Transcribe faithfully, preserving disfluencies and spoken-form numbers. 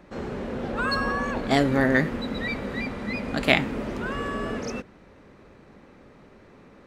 Ever. Okay.